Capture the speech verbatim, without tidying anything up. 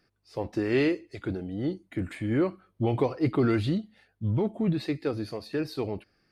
Santé, économie, culture ou encore écologie, beaucoup de secteurs essentiels seront touchés.